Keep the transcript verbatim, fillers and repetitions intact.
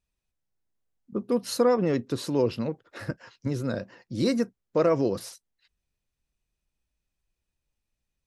Ну, тут сравнивать-то сложно. Вот, не знаю, едет паровоз.